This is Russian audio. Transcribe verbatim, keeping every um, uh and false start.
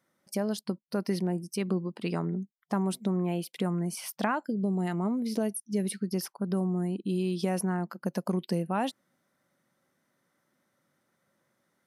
Хотела, чтобы кто-то из моих детей был бы приемным. Потому что у меня есть приемная сестра, как бы моя мама взяла девочку из детского дома, и я знаю, как это круто и важно.